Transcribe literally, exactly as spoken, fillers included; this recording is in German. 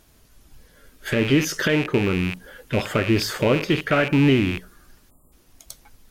Vergiss Kränkungen, doch vergiss Freundlichkeiten nie.